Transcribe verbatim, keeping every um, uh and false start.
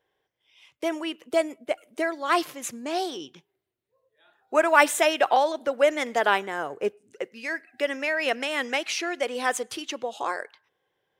then we then th- their life is made. What do I say to all of the women that I know? If, if you're going to marry a man, make sure that he has a teachable heart.